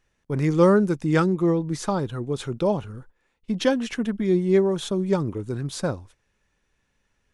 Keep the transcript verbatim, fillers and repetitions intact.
When he learned that the young girl beside her was her daughter, he judged her to be a year or so younger than himself.